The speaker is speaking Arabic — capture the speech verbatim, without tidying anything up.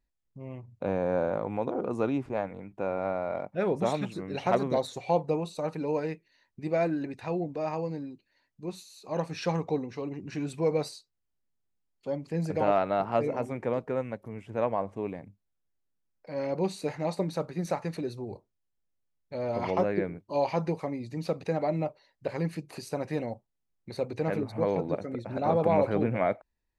مم. آه والموضوع بيبقى ظريف يعني. انت ايوه بصراحة بص، مش حجز مش الحجز بتاع حابب. الصحاب ده، بص عارف اللي هو ايه، دي بقى اللي بتهون بقى هون ال... بص قرف الشهر كله، مش هقول- مش الاسبوع بس، فاهم؟ بتنزل انت بقى انا حاسس حاسس من كلامك كده انك مش بتلعب على طول يعني. آه بص احنا اصلا مثبتين ساعتين في الاسبوع، آه طب والله حد جامد. اه حد وخميس، دي مثبتينها بقالنا داخلين في في السنتين اهو، مثبتينها في حلو الاسبوع حد والله. وخميس بنلعبها ممكن بقى ما على تاخدوني طول. معاك.